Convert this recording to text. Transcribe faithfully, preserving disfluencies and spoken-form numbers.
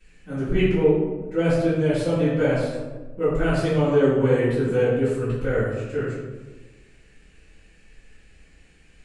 and the people, dressed in their Sunday best, were passing on their way to their different parish churches.